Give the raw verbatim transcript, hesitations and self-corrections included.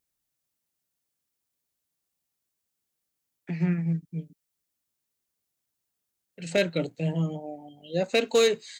हुँ, हुँ, हुँ। Prefer करते हैं, हाँ, हाँ, हाँ। या फिर कोई